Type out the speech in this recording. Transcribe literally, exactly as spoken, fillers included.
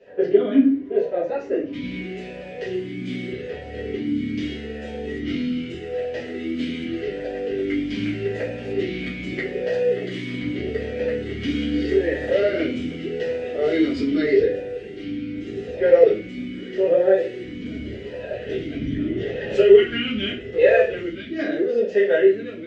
It's going. That's fantastic. I think that's amazing. Good on them. All right. So it went round there? Yeah. Yeah, it wasn't too bad, isn't it?